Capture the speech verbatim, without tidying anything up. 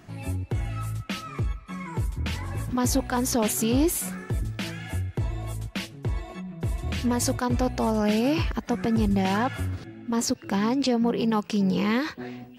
Masukkan sosis, masukkan totole atau penyedap, masukkan jamur inokinya,